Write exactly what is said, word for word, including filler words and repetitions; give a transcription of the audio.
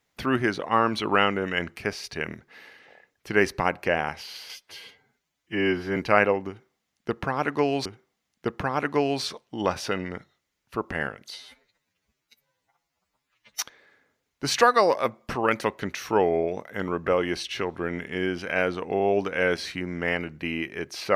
threw his arms around him and kissed him. Today's podcast is entitled The Prodigal's, The Prodigal's Lesson for Parents. The struggle of parental control and rebellious children is as old as humanity itself.